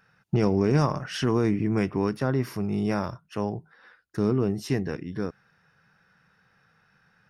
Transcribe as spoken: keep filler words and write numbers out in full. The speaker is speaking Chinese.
纽维尔是位于美国加利福尼亚州德伦县的一个